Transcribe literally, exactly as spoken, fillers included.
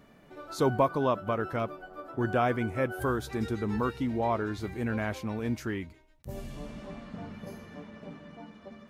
So buckle up, Buttercup. We're diving headfirst into the murky waters of international intrigue.